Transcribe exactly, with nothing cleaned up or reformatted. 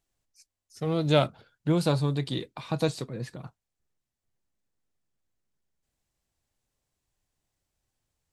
その、じゃあ、りょうさんその時、二十歳とかですか？